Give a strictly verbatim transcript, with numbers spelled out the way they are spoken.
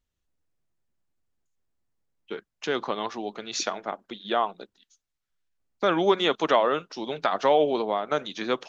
对，这个可能是我跟你想法不一样的地方。但如果你也不找人主动打招呼的话，那你这些朋